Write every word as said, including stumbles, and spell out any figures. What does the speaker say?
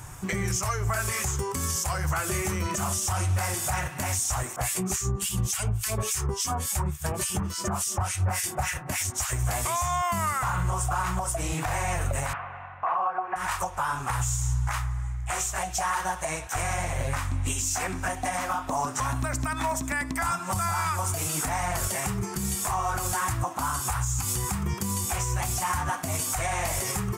Y soy feliz, soy feliz. Yo soy del verde, soy feliz. Soy feliz, soy muy feliz. Yo soy del verde, soy feliz. Oh. Vamos, vamos, mi verde, por una copa más. Esta hinchada te quiere y siempre te va a apoyar. ¿Dónde están los que cantan? Vamos, vamos, mi verde, por una copa más. Esta hinchada te quiere